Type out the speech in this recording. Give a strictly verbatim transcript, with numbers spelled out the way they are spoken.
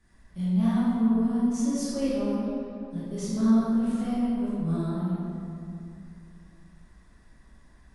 And now for once, sweetheart, let this month affair of mine